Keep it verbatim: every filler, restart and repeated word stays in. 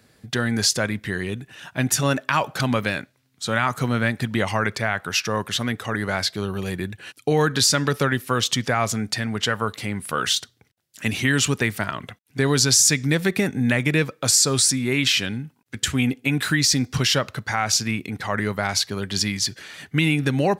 during the study period until an outcome event. So an outcome event could be a heart attack or stroke or something cardiovascular related, or December thirty-first, two thousand ten, whichever came first. And here's what they found. There was a significant negative association between increasing push-up capacity and cardiovascular disease, meaning the more